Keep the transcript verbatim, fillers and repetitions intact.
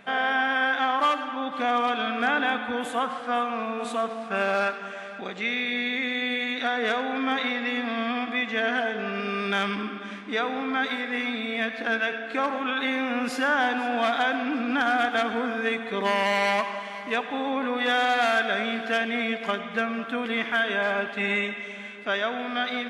ربك والملك صفا صفا وجيء يومئذ بجهنم يومئذ يتذكر الإنسان وأنى له الذكرى يقول يا ليتني قدمت لحياتي فيومئذ